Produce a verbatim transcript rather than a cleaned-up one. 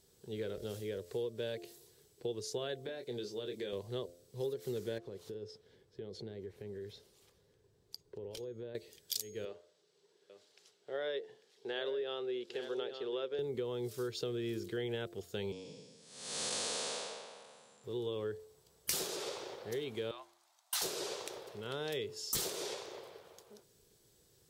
You gotta no, you gotta pull it back, pull the slide back, and just let it go. No, hold it from the back like this, so you don't snag your fingers. Pull it all the way back. There you go. All right, Natalie on the Kimber nineteen eleven, going for some of these green apple thingies. A little lower. There you go. Nice.